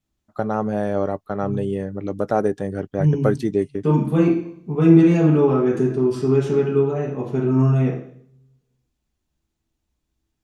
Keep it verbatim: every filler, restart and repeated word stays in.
आपका नाम है और आपका नाम नहीं है, मतलब बता देते हैं घर पे आके हम्म। पर्ची देके। तो वही वही मेरे यहाँ भी लोग आ गए थे, तो सुबह सवेरे लोग आए और फिर उन्होंने